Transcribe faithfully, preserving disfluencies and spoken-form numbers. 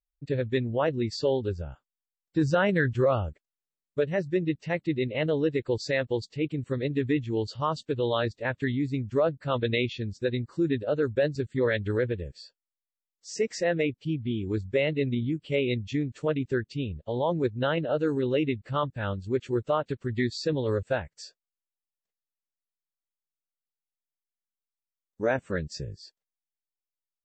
to have been widely sold as a designer drug, but has been detected in analytical samples taken from individuals hospitalized after using drug combinations that included other benzofuran derivatives. six M A P B was banned in the U K in June twenty thirteen, along with nine other related compounds which were thought to produce similar effects. References